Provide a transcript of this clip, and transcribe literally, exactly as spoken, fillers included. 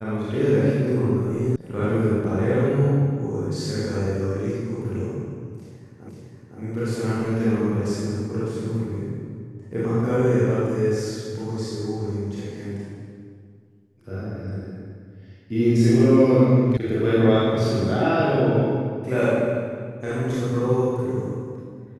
La mayoría de la gente cuando viene en los barrios de Palermo o cerca del Obelisco, pero a mí personalmente no me parece una mejor opción porque es más caro y aparte es un poco inseguro y mucha gente. Claro. ¿Y inseguro que te puede robar el celular o...? Claro, hay muchos robos, pero